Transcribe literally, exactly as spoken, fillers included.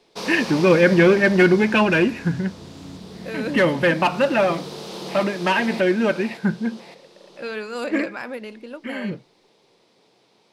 Đúng rồi, em nhớ em nhớ đúng cái câu đấy. Ừ. Kiểu vẻ mặt rất là tao đợi mãi mới tới lượt ấy. Ừ đúng rồi, đợi mãi mới đến cái lúc này.